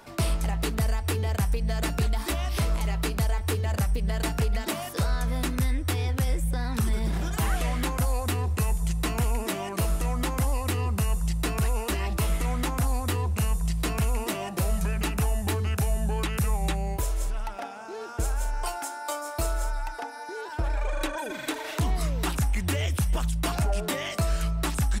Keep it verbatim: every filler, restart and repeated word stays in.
Rápida, rápida, rápida, rápida. Rápida, rápida, rápida, rápida. Suavemente bésame.